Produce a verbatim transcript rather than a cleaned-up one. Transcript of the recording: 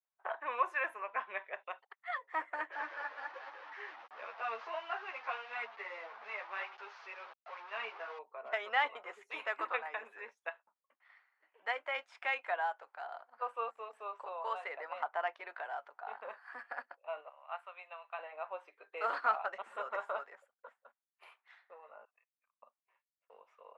あ、でも面白いその考え方。でも多分そんな風に考えてねバイトしてる子いないだろうから。いないです。聞いたことないです。だいたい近いからとか、そうそうそうそう、高校生でも働けるからとか、あの遊びのお金が欲しくてとか。そうですそうですそうです。そうなんですよ。そうそう。